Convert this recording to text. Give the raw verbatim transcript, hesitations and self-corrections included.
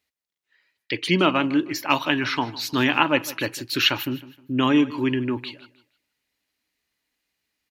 Der Klimawandel ist auch eine Chance, neue Arbeitsplätze zu schaffen, neue grüne Nokia.